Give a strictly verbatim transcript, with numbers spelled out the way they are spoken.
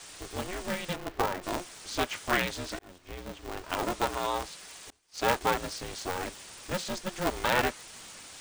When you read in the Bible such phrases as Jesus went out of the house, sat by the seaside, this is the dramatic